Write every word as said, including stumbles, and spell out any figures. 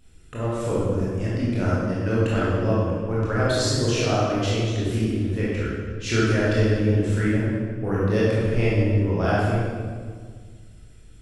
Alpha with an empty gun and no time to load, when perhaps a single shot might change defeat into victory, sure captivity into freedom, or a dead companion into a laughing,